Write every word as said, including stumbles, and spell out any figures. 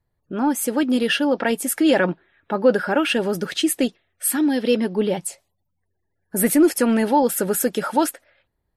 Но сегодня решила пройти сквером. Погода хорошая, воздух чистый, самое время гулять. Затянув темные волосы в высокий хвост,